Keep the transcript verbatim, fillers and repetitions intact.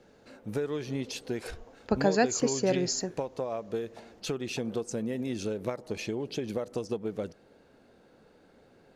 Показать все сервисы. Чuli się docenieni, że warto się uczyć, warto zdobywać.